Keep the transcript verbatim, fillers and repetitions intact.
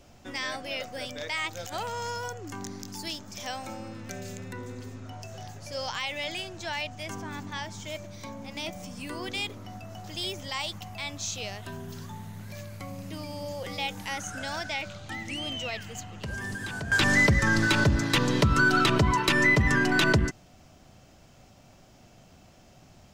Now we're going back home, sweet home. So I really enjoyed this farmhouse trip, and if you did, please like and share to let us know that you enjoyed this video.